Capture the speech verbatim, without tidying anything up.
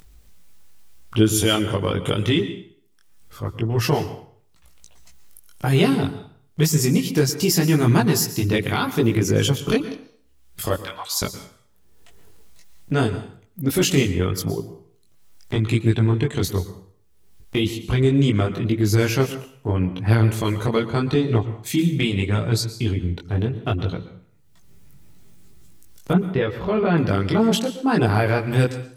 Des Herrn Cavalcanti? Fragte Beauchamp. »Ah ja, wissen Sie nicht, dass dies ein junger Mann ist, den der Graf in die Gesellschaft bringt?« fragte Morcerf. »Nein, verstehen wir uns wohl«, entgegnete Monte Cristo. »Ich bringe niemand in die Gesellschaft und Herrn von Cavalcanti noch viel weniger als irgendeinen anderen.« »Und der Fräulein Danglars statt meiner heiraten wird«,